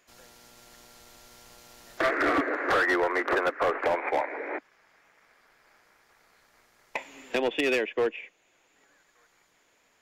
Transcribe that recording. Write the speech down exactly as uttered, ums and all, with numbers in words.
Fergie, we'll meet you in the post on Swamp. And we'll see you there, Scorch.